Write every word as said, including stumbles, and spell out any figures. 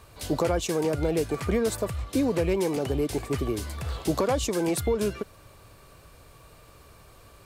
укорачивание однолетних приростов и удаление многолетних ветвей. Укорачивание используют